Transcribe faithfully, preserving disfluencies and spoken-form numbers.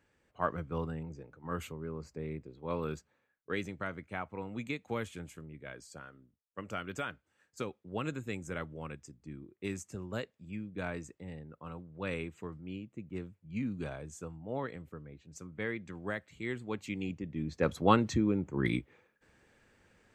apartment buildings and commercial real estate, as well as raising private capital. And we get questions from you guys time from time to time. So one of the things that I wanted to do is to let you guys in on a way for me to give you guys some more information, some very direct, here's what you need to do, steps one, two, and three,